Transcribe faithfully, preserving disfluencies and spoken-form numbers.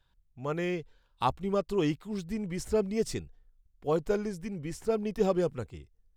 মানে, আপনি মাত্র একুশ দিন বিশ্রাম নিয়েছেন? পঁয়তাল্লিশ দিন বিশ্রাম নিতে হবে আপনাকে।